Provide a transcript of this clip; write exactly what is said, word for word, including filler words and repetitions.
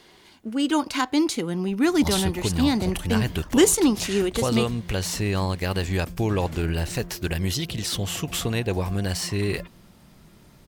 we don't tap into and we really don't understand. And listening to you, it just makes... Trois hommes placés en garde à vue à Pau lors de la fête de la musique, ils sont soupçonnés d'avoir menacé